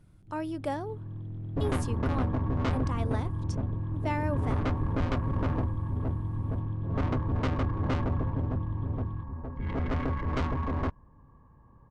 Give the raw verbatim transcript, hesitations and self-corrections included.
Are you go? Is you gone, and I left? Very well.